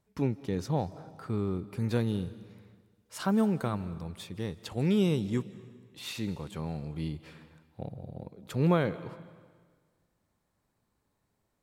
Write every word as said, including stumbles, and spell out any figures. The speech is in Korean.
분께서 그 굉장히 사명감 넘치게 정의의 이웃인 거죠. 우리 어, 정말